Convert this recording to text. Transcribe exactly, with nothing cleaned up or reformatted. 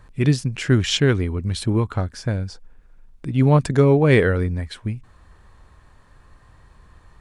It isn't true, surely, what Mister Wilcox says, that you want to go away early next week?